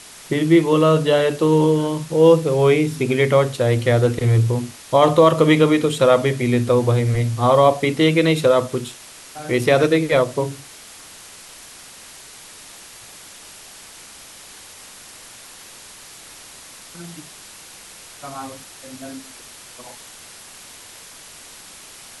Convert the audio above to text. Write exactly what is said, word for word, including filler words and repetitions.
फिर भी बोला जाए तो वो वही सिगरेट और चाय की आदत है मेरे को। और तो और कभी कभी तो शराब भी पी लेता हूँ भाई मैं। और आप पीते हैं कि नहीं शराब कुछ, वैसी आदत है क्या आपको?